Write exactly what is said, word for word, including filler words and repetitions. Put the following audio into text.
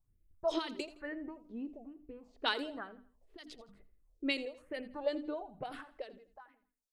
ਤੁਹਾਡੀ ਫ਼ਿਲਮ ਦੇ ਗੀਤ ਦੀ ਪੇਸ਼ਕਾਰੀ ਨਾਲ ਸੱਚਮੁੱਚ ਮੈਨੂੰ ਸੰਤੁਲਨ ਤੋਂ ਬਾਹਰ ਕਰ ਦਿੱਤਾ ਹੈ।